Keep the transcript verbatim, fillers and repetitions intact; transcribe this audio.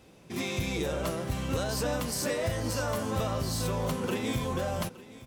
Lesse'ns amb el somriure.